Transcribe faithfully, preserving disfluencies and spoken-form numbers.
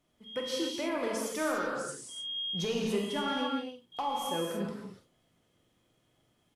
but she barely stirs. James and Johnny also complete.